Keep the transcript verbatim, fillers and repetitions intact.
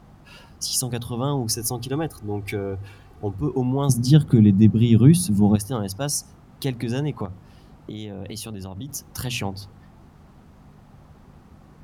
six cent quatre-vingts ou sept cents kilomètres. Donc, euh, on peut au moins se dire que les débris russes vont rester dans l'espace quelques années, quoi. Et, euh, et sur des orbites très chiantes.